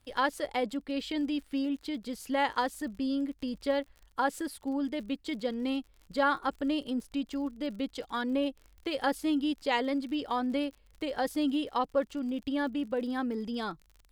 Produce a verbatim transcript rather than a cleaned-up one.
अस एजुकेशन दी फील्ड च जिसलै अस बीइंग टीचर अस स्कूल दे बिच्च जन्ने जां अपने इंस्टीट्यूट दे बिच्च औन्ने ते असेंगी चैलेंज बी औंदे ते असेंगी आपरचूनिटियां बी बड़ियां मिलदियां